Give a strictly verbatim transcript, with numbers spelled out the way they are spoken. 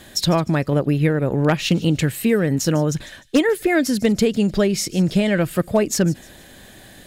talk, Michael, that we hear about Russian interference and all this. Interference has been taking place in Canada for quite some